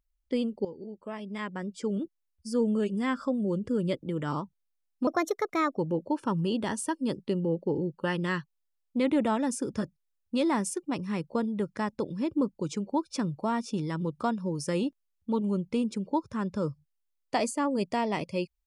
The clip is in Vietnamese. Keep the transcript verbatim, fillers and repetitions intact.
Tin của Ukraine bắn trúng, dù người Nga không muốn thừa nhận điều đó. Một quan chức cấp cao của Bộ Quốc phòng Mỹ đã xác nhận tuyên bố của Ukraine. Nếu điều đó là sự thật, nghĩa là sức mạnh hải quân được ca tụng hết mực của Trung Quốc chẳng qua chỉ là một con hổ giấy, một nguồn tin Trung Quốc than thở. Tại sao người ta lại thấy